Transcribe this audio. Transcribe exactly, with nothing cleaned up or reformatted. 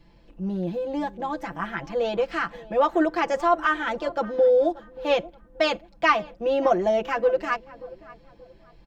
มีให้เลือกนอกจากอาหารทะเลด้วยค่ะไม่ว่าคุณลูกค้าจะชอบอาหารเกี่ยวกับหมูเห็ดเป็ดไก่มีหมดเลยค่ะคุณลูกค้า